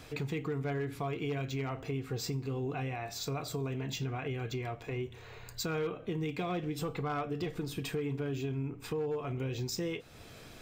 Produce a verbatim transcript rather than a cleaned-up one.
Configure and verify E R G R P for a single A S. So that's all they mention about E R G R P. So in the guide we talk about the difference between version four and version six.